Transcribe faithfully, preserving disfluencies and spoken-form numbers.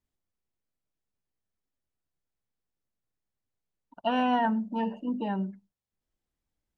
É, eu te entendo.